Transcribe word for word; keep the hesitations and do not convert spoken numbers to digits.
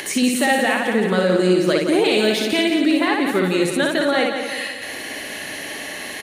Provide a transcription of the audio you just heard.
He says after his mother leaves, like, dang, like, she can't even be happy for me. It's nothing like...